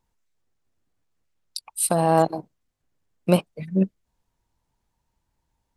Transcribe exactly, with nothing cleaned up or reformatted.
ف